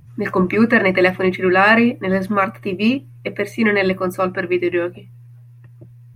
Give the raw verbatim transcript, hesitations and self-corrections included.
Nel computer, nei telefoni cellulari, nelle smart T V e persino nelle console per videogiochi.